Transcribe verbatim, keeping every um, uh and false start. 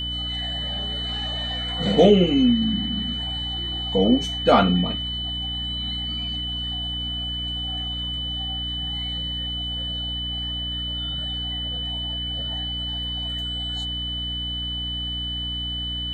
Boom! Goes Dynamite.